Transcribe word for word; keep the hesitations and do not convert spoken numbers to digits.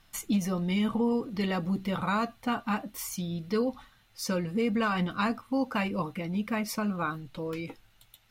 Izomero de la buterata acido solvebla en akvo kaj organikaj solvantoj.